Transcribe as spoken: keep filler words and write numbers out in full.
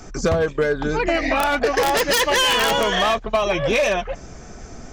Sorry, brethren. Look at Malcolm out. Malcolm out like, yeah.